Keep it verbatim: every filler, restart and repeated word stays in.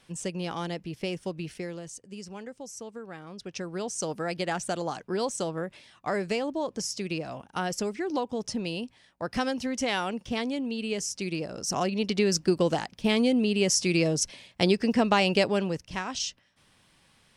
insignia on it, be faithful, be fearless. These wonderful silver rounds, which are real silver, I get asked that a lot, real silver, are available at the studio. Uh, so if you're local to me or coming through town, Canyon Media Studios, all you need to do is Google that, Canyon Media Studios, and you can come by and get one with cash